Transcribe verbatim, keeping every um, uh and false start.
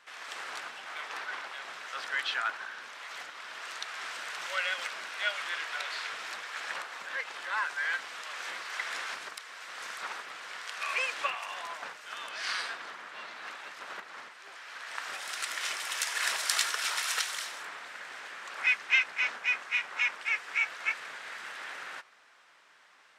That was a great shot. Boy, that one, that one did it nice. Great shot, man. Deep ball!